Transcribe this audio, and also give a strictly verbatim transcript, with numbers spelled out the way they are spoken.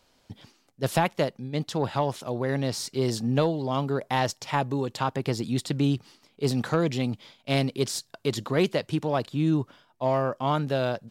The fact that mental health awareness is no longer as taboo a topic as it used to be is encouraging, and it's it's great that people like you are on the